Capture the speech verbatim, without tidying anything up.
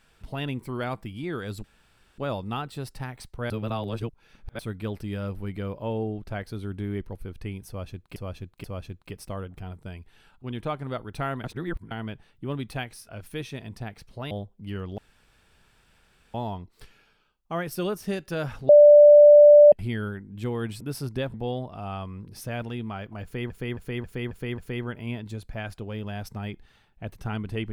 planning throughout the year as well, not just tax prep that all of us are guilty of. We go, oh, taxes are due April fifteenth, so I should get, so I should get, so I should get started kind of thing. When you're talking about retirement, your retirement, you want to be tax efficient and tax plan all year long. All right, so let's hit uh, here, George. This is definitely, um, sadly, my, my favorite, favorite, favorite, favorite, favorite, favorite aunt just passed away last night at the time of taping